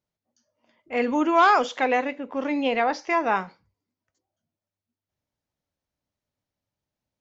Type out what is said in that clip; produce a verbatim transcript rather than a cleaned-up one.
Helburua Euskal Herriko ikurrina irabaztea da.